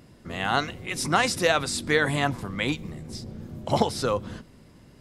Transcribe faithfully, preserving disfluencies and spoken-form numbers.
Man, it's nice to have a spare hand for maintenance. Also,